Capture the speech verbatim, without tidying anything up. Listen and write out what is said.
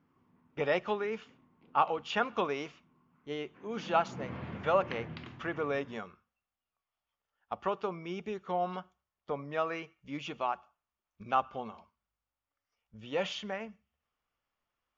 Kdekoliv a o čemkoliv je úžasné, velké privilegium. A proto my bychom to měli využívat naplno. Věřme,